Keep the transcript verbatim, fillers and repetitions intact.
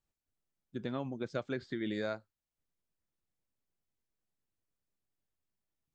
que tenga como que esa flexibilidad.